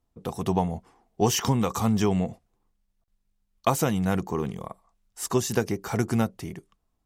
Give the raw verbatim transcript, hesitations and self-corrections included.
った言葉も押し込んだ感情も朝になる頃には少しだけ軽くなっている。